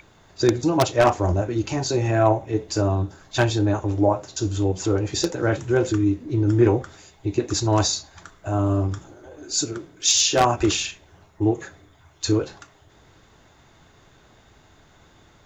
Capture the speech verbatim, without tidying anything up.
So there's not much alpha on that, but you can see how it um, changes the amount of light that's absorbed through. And if you set that relatively in the middle, you get this nice um, sort of sharpish look to it.